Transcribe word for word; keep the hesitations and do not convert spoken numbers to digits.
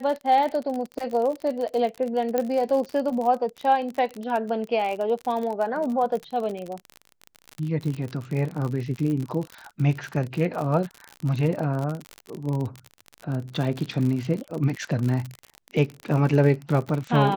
बस है तो तुम उससे करो, फिर इलेक्ट्रिक ब्लेंडर भी है तो उससे तो बहुत अच्छा इनफैक्ट झाग बन के आएगा, जो फॉर्म होगा ना वो बहुत अच्छा बनेगा। ठीक है ठीक है, तो फिर बेसिकली इनको मिक्स करके, और मुझे अ, वो अ, चाय की छन्नी से मिक्स करना है, एक अ, मतलब एक प्रॉपर फॉर्म, हाँ